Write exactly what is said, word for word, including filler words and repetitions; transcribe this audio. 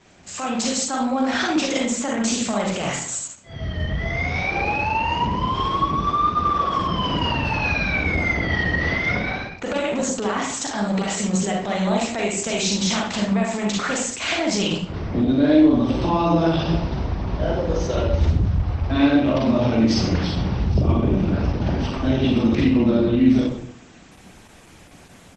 Front of some one hundred seventy-five guests. Was blessed, and the blessing was led by Lifeboat Station Chaplain Reverend Chris Kennedy. In the name of the Father, and of the Son, and of the Holy Spirit. Amen. Thank you for the people that use it.